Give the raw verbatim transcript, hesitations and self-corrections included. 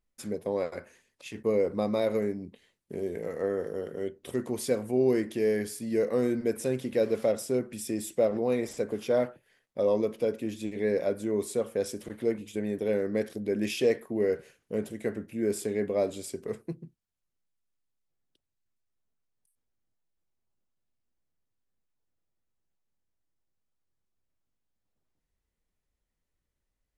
Si, mettons, euh, je sais pas, ma mère a une, euh, un, un- un truc au cerveau et que s'il y a un médecin qui est capable de faire ça, puis c'est super loin et ça coûte cher, alors là, peut-être que je dirais adieu au surf et à ces trucs-là, et que je deviendrais un maître de l'échec ou euh, un truc un peu plus euh, cérébral, je sais pas.